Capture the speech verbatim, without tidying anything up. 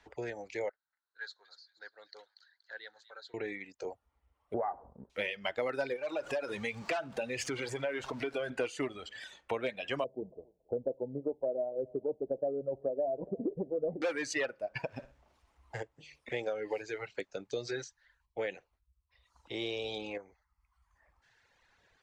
Podríamos llevar tres cosas. De pronto, ¿qué haríamos para sobrevivir y todo? Wow, eh, me acabas de alegrar la tarde. Me encantan estos escenarios completamente absurdos. Pues venga, yo me apunto. Cuenta conmigo para este bote que acabo de naufragar en una isla desierta. Venga, me parece perfecto. Entonces, bueno, eh,